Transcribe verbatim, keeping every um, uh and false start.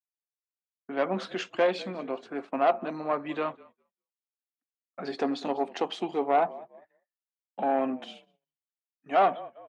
Bewerbungsgesprächen und auch Telefonaten immer mal wieder, als ich damals noch auf Jobsuche war. Und ja,